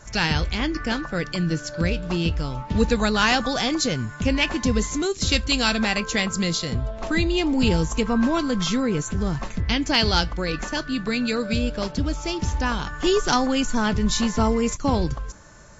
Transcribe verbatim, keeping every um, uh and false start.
style and comfort in this great vehicle. With a reliable engine connected to a smooth shifting automatic transmission, premium wheels give a more luxurious look. Anti-lock brakes help you bring your vehicle to a safe stop. He's always hot and she's always cold,